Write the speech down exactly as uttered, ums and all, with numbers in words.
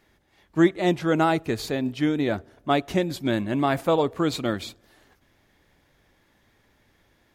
Greet Andronicus and Junia, my kinsmen and my fellow prisoners.